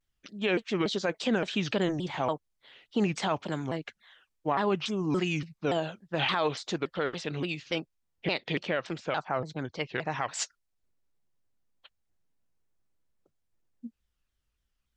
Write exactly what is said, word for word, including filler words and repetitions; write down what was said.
yeah, it's just like, Kenneth, he's gonna need help. He needs help. And I'm like, why would you leave the the house to the person who you think can't take care of himself? How he's gonna take care of the house?